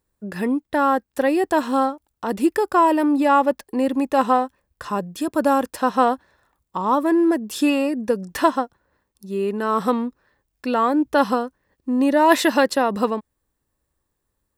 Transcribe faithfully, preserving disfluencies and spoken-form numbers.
घण्टात्रयतः अधिककालं यावत् निर्मितः खाद्यपदार्थः आवन्मध्ये दग्धः, येनाहं क्लान्तः निराशः च अभवम्।